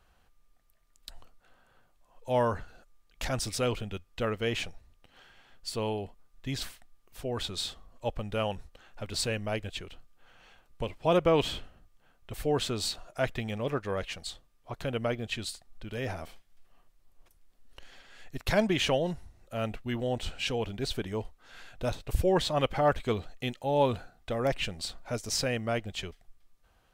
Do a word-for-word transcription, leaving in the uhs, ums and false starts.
or cancels out in the derivation. So these f forces up and down have the same magnitude. But what about the forces acting in other directions? What kind of magnitudes do they have? It can be shown, and we won't show it in this video, that the force on a particle in all directions has the same magnitude.